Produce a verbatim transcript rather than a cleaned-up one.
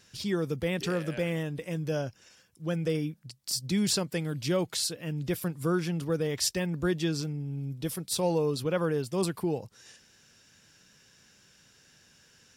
hear the banter yeah. of the band and the when they do something or jokes and different versions where they extend bridges and different solos, whatever it is. Those are cool.